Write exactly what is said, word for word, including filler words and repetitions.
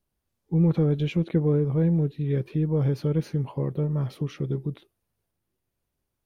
او متوجه شد که واحدهای مدیریتی با حصار سیم خاردار محصور شده بود.